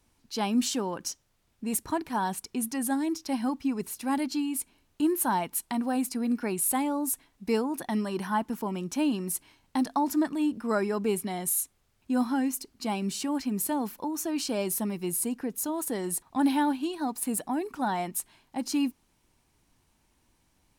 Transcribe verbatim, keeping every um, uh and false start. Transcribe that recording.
James Short. This podcast is designed to help you with strategies, insights, and ways to increase sales, build and lead high-performing teams, and ultimately grow your business. Your host, James Short himself, also shares some of his secret sources on how he helps his own clients achieve